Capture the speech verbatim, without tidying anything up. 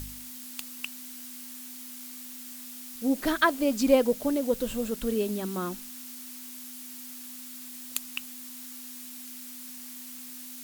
Guka athĩnjire ngũkũ nĩguo tũcũcũ tũrĩe nyama.